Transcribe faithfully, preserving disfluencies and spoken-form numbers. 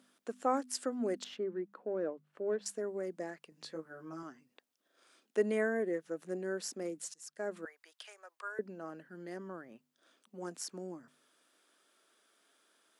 The thoughts from which she recoiled forced their way back into her mind. The narrative of the nursemaid's discovery became a burden on her memory once more.